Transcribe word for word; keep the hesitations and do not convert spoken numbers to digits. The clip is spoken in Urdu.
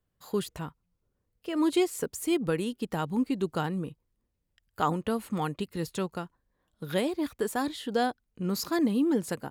خوش تھا کہ مجھے سب سے بڑی کتابوں کی دکان میں "کاؤنٹ آف مونٹی کرسٹو" کا غیر اختصار شدہ نسخہ نہیں مل سکا۔